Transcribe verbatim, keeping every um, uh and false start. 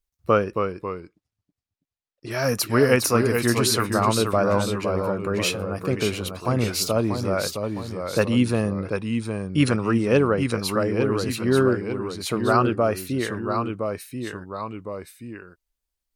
But but but yeah, it's yeah, weird. It's, it's like weird. if you're it's just like surrounded you're just by that energetic vibration, and I think there's just plenty of studies that studies that, that even that even even reiterate even this, right? Whereas if you're surrounded by fear, surrounded by fear, surrounded by fear.